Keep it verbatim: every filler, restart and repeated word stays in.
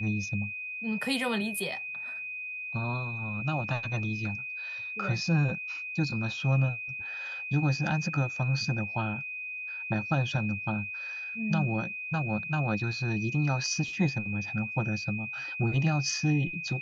个意思吗？嗯，可以这么理解。哦，那我大概理解了。可对，是，就怎么说呢？如果是按这个方式的话，来换算的话，那嗯。我那我那我就是一定要失去什么才能获得什么，我一定要吃足